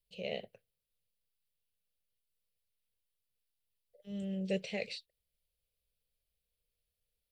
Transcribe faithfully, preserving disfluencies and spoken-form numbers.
it. Mm, the text.